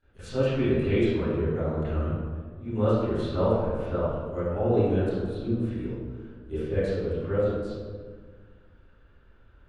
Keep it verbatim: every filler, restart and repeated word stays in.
If such be the case, my dear Valentine, you must yourself have felt, or at all events will soon feel, the effects of its presence.